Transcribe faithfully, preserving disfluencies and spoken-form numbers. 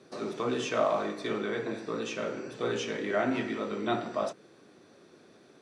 stoljeća, ali cijelo devetnaesto stoljeća i ranije bila dominantna pasta.